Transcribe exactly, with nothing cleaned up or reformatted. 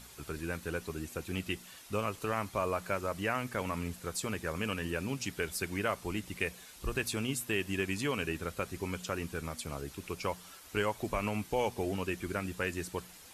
Il presidente eletto degli Stati Uniti Donald Trump alla Casa Bianca, un'amministrazione che almeno negli annunci perseguirà politiche protezioniste e di revisione dei trattati commerciali internazionali. Tutto ciò preoccupa non poco uno dei più grandi paesi esportatori